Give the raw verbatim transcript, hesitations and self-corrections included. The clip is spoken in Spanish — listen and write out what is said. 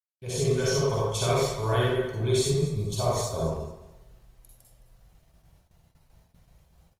Es impreso por Charles Wright Publishing en Charlestown.